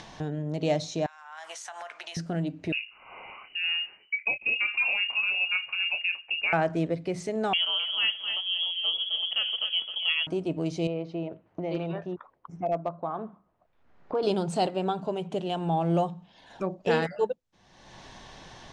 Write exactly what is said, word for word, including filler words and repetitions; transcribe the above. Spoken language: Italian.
Mhmm, riesci a che s'ammorbidiscono di più. Perché se no tipo i ceci, le lenticchie, questa roba qua, quelli non serve manco metterli a mollo. E Ok. dove